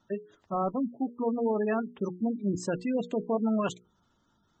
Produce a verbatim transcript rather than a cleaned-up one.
Kadın kuklaını uğrayan Türkmen İnisiyativ Toporunun